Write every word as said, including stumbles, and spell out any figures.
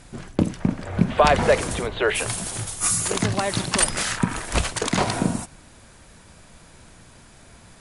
Five seconds to insertion. Laser wire deployed.